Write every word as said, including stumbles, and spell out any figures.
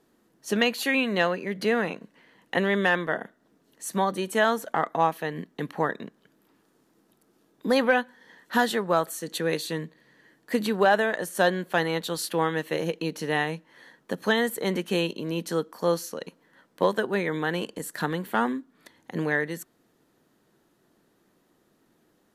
So make sure you know what you're doing. And remember, small details are often important. Libra, how's your wealth situation? Could you weather a sudden financial storm if it hit you today? The planets indicate you need to look closely, both at where your money is coming from and where it is